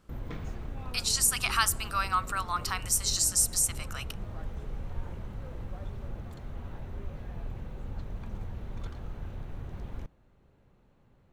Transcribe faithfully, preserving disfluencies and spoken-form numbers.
It's just like it has been going on for a long time. This is just a specific, like...